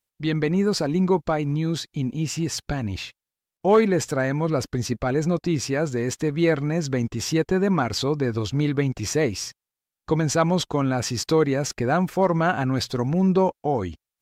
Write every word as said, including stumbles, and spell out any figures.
Bienvenidos a LingoPie News in Easy Spanish. Hoy les traemos las principales noticias de este viernes veintisiete de marzo de dos mil veintiséis. Comenzamos con las historias que dan forma a nuestro mundo hoy.